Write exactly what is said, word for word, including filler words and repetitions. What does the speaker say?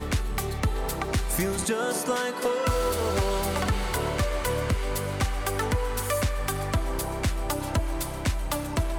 feels just like home.